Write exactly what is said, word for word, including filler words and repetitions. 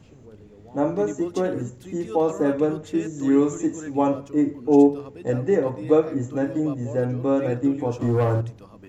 Number sequence is T four seven three zero six one eight O and date of birth is nineteen December nineteen forty-one.